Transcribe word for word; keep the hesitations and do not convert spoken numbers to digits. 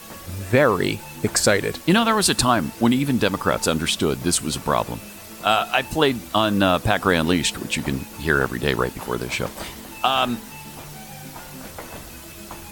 very excited. You know, there was a time when even Democrats understood this was a problem. Uh, I played on uh, Pat Gray Unleashed, which you can hear every day right before this show. Um,